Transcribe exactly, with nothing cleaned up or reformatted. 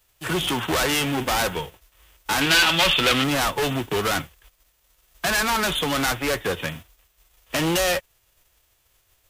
Christopher aye mu Bible ana Muslim ni a omu Quran ana na na so na fi akyerɛsɛn enne